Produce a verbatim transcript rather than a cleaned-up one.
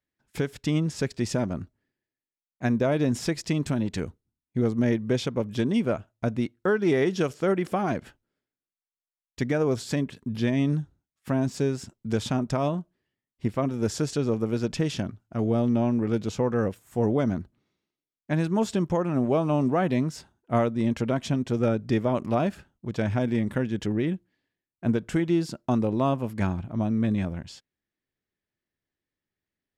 fifteen sixty-seven, and died in sixteen twenty-two. He was made Bishop of Geneva at the early age of thirty-five. Together with Saint Jane Frances de Chantal, he founded the Sisters of the Visitation, a well-known religious order of, for women. And his most important and well-known writings are the Introduction to the Devout Life, which I highly encourage you to read, and the Treatise on the Love of God, among many others.